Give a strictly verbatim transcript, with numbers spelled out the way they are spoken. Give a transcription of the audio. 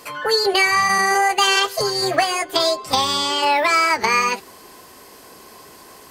We know that He will take care of us.